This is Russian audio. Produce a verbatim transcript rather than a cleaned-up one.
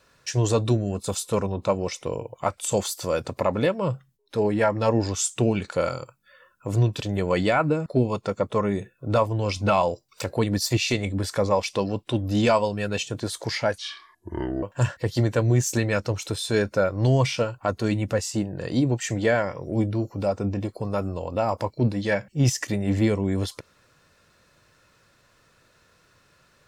начну задумываться в сторону того, что отцовство – это проблема, то я обнаружу столько внутреннего яда, какого-то, который давно ждал. Какой-нибудь священник бы сказал, что вот тут дьявол меня начнет искушать какими-то мыслями о том, что все это ноша, а то и непосильно. И, в общем, я уйду куда-то далеко на дно, да, а покуда я искренне верую и воспринимаю